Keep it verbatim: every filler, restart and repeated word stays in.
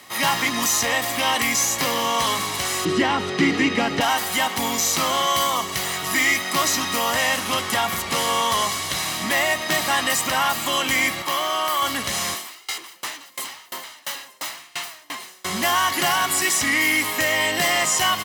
Αγάπη μου σε ευχαριστώ για αυτή την κατάδια που ζω. Δικό σου το έργο κι αυτό. Με πέθανες μπράβο λοιπόν. Να γράψεις ήθελες.